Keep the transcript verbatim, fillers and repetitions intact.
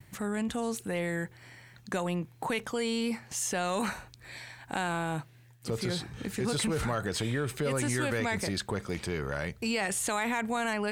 for rentals. They're going quickly, so... Uh, so it's, a, if you're it's a swift for, market, so you're filling your vacancies market. quickly too, right? Yes. So I had one I